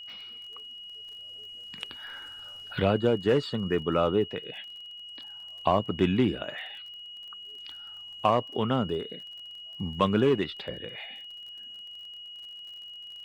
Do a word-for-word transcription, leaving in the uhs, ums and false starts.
ਰਾਜਾ ਜੈ ਸਿੰਘ ਦੇ ਬੁਲਾਵੇ ਤੇ ਆਪ ਦਿੱਲੀ ਆਏ। ਆਪ ਉਹਨਾਂ ਦੇ ਬੰਗਲੇ ਵਿੱਚ ਠਹਿਰੇ।